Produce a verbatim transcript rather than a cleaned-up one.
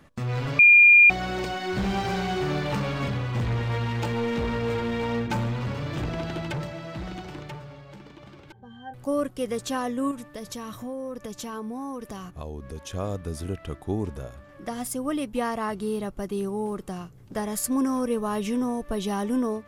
کور کې د چا لور د چا خور د چا مور ده او د چا د زړه ټکور ده داسې ولې بیا راګیره په دې اور ده د رسمونو رواجونو په جالونو